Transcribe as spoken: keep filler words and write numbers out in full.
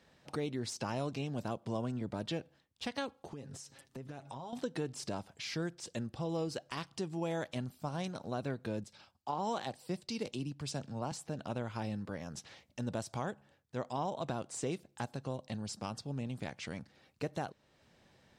Upgrade your style game without blowing your budget? Check out Quince. They've got all the good stuff, shirts and polos, activewear, and fine leather goods, all at fifty to eighty percent less than other high-end brands. And the best part? They're all about safe, ethical, and responsible manufacturing. Get that